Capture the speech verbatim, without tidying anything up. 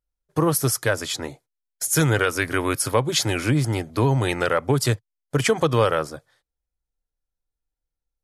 просто сказочный. Сцены разыгрываются в обычной жизни, дома и на работе, причем по два раза.